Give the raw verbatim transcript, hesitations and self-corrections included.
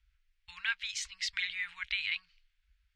Undervisningsmiljøvurdering